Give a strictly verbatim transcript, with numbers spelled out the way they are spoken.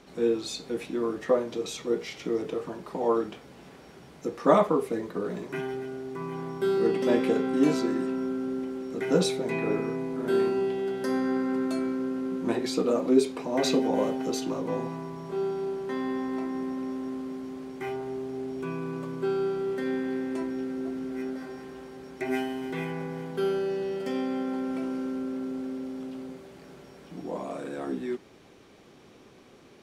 is if you were trying to switch to a different chord, the proper fingering would make it easy, but this fingering makes it at least possible at this level. Why are you